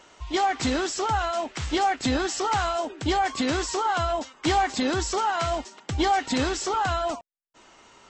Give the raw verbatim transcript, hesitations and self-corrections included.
You're too slow. You're too slow. You're too slow. You're too slow. You're too slow.